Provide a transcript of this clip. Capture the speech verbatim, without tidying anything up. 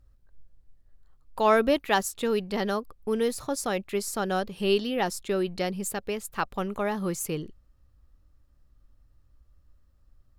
Corbett ৰাষ্ট্ৰীয় উদ্যানক ঊনৈছ শ ছয়ত্ৰিছ চনত হেইলী ৰাষ্ট্ৰীয় উদ্যান হিচাপে স্থাপন কৰা হৈছিল।